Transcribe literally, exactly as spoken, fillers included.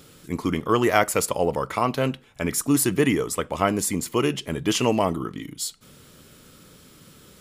including early access to all of our content and exclusive videos like behind-the-scenes footage and additional manga reviews.